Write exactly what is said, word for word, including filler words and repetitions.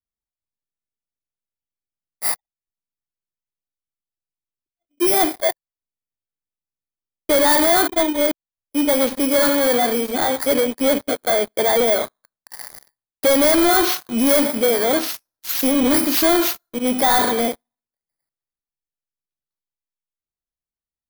Será Leo que me dice que estoy llorando de la risa. Ángel, empieza otra vez, será Leo. Tenemos diez dedos, sin huesos ni carne.